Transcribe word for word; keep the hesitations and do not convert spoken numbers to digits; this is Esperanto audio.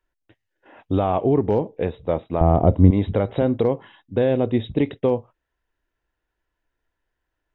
La urbo estas la administra centro de la distrikto